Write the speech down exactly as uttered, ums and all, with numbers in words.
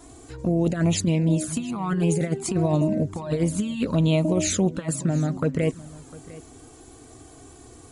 U današnjoj emisiji o neizrecivom u poeziji, o Njegošu, pesmama koje pred